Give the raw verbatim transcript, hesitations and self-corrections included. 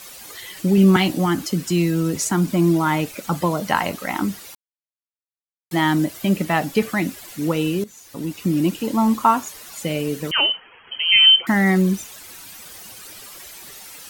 we might want to do something like a bullet diagram. Them think about different ways that we communicate loan costs, say the terms,